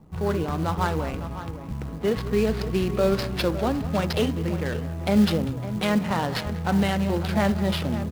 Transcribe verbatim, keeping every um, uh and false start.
forty on the highway. This Prius V boasts a one point eight liter engine and has a manual transmission.